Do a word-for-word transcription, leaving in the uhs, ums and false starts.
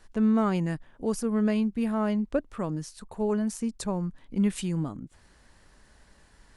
The miner also remained behind but promised to call and see Tom in a few months.